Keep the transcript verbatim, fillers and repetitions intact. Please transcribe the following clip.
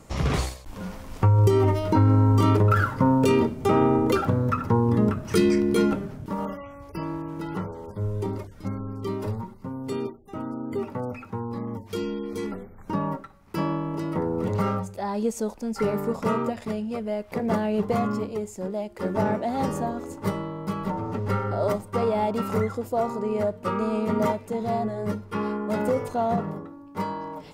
Je 's ochtends weer vroeg op, daar ging je wekker, maar je bedje is zo lekker warm en zacht. Of ben jij die vroege vogel die op en neer loopt te rennen op de trap?